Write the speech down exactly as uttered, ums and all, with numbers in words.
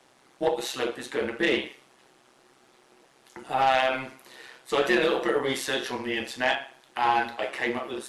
what the slope is going to be. Um, so I did a little bit of research on the internet, and I came up with